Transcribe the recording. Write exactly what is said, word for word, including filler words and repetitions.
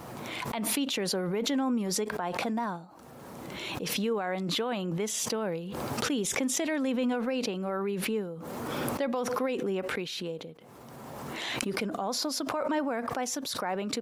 and features original music by Canal. If you are enjoying this story, please consider leaving a rating or a review. They're both greatly appreciated. You can also support my work by subscribing to